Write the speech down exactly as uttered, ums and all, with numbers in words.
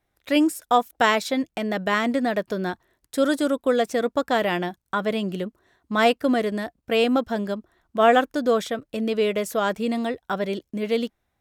strings of passion എന്ന band നടത്തുന്ന ചുറുചുറുക്കുള്ള ചെറുപ്പക്കാരാണ് അവരെങ്കിലും മയക്കുമരുന്ന്, പ്രേമഭംഗം, വളർത്തുദോഷം എന്നിവയുടെ സ്വാധീനങ്ങൾ അവരിൽ നിഴലി